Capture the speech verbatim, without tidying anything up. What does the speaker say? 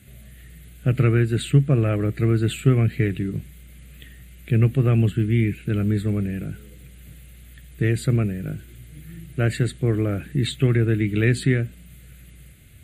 a través de su palabra, a través de su evangelio, que no podamos vivir de la misma manera, de esa manera. Gracias por la historia de la iglesia.